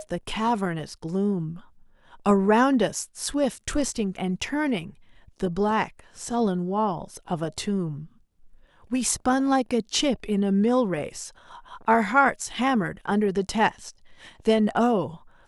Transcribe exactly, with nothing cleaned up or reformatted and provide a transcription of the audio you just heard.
the cavernous gloom. Around us, swift twisting and turning, the black, sullen walls of a tomb. We spun like a chip in a mill race, our hearts hammered under the test. Then, oh,